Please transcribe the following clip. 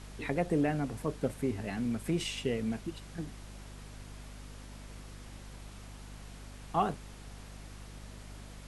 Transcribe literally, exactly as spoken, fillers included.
الحاجات اللي انا بفكر فيها، يعني مفيش مفيش حاجة. اه